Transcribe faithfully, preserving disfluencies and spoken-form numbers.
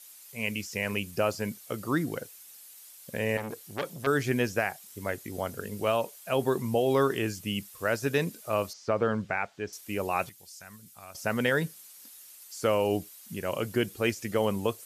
Andy Stanley doesn't agree with. And what version is that, you might be wondering? Well, Albert Mohler is the president of Southern Baptist Theological Sem- uh, Seminary. So, you know, a good place to go and look